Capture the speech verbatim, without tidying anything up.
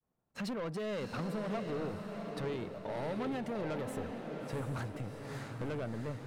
사실 어제 방송을 하고 저희 어머니한테 연락이 왔어요. 저희 엄마한테 연락이 왔는데